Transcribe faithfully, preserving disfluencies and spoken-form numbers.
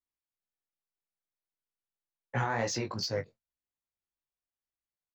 हाँ, ऐसे ही कुछ है।